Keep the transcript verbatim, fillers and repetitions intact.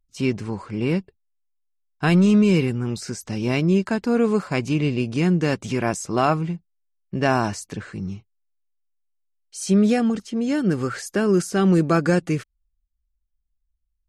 двадцати двух лет, о немеренном состоянии которого ходили легенды от Ярославля до Астрахани. Семья Мартемьяновых стала самой богатой